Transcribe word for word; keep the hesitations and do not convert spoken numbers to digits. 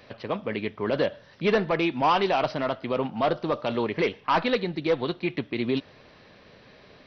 அமைச்சகம் வெளியிட்டுள்ளது. இதன்படி மாநில அரசு நடத்தி வரும் மருத்துவக் கல்லூரிகளில் அகில இந்திய ஒதுக்கீட்டு பிரிவில்